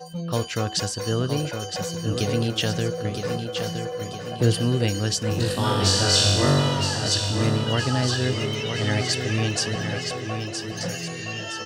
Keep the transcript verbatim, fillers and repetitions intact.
cultural accessibility, cultural accessibility, and giving each other, giving each other. It was moving listening to all discuss the world as a community organizer and our experiences.